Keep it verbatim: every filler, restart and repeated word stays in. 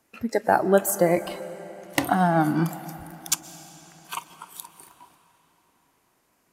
Picked up that lipstick. Um,